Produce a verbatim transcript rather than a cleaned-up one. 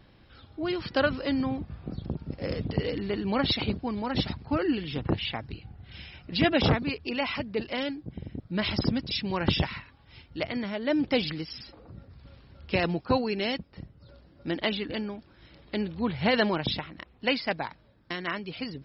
ويفترض أنه المرشح يكون مرشح كل الجبهة الشعبية. الجبهة الشعبية إلى حد الآن ما حسمتش مرشح، لأنها لم تجلس كمكونات من أجل أنه أن تقول هذا مرشحنا، ليس بعد. أنا عندي حزب